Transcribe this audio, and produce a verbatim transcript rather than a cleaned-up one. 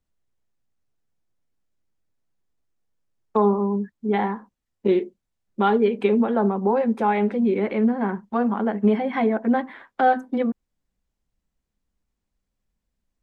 Ờ, dạ. Thì bởi vậy kiểu mỗi lần mà bố em cho em cái gì á, em nói là bố em hỏi là nghe thấy hay không, em nói ờ, nhưng